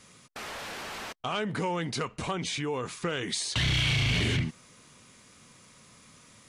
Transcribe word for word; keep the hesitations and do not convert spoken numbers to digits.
I'm going to punch your face in.